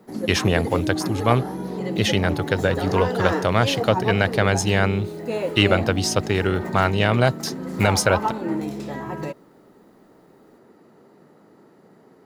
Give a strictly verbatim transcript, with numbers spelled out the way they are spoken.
és milyen kontextusban, és innentől kezdve egyik dolog követte a másikat. Én nekem ez ilyen évente visszatérő mániám lett, nem szerettem.